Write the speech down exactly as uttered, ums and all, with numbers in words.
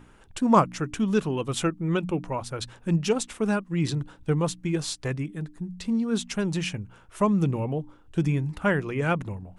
too much or too little of a certain mental process, and just for that reason there must be a steady and continuous transition from the normal to the entirely abnormal.